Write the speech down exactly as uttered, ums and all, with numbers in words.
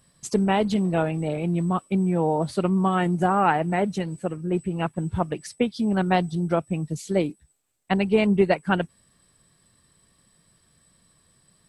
Just imagine going there in your in your sort of mind's eye. Imagine sort of leaping up in public speaking, and imagine dropping to sleep. And again, do that kind of